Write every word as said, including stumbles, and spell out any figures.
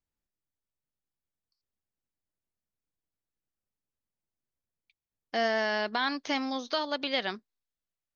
Ee, ben Temmuz'da alabilirim.